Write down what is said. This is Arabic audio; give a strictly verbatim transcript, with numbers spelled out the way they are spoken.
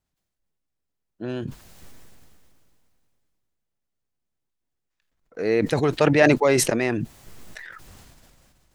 امم. إيه، بتاكل الطرب يعني كويس، تمام.